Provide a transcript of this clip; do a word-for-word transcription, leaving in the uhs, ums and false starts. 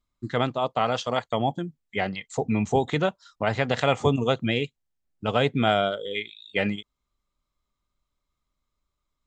كمان تقطع عليها شرايح طماطم يعني فوق من فوق كده، وبعد كده تدخلها الفرن لغايه ما ايه، لغايه ما إيه، يعني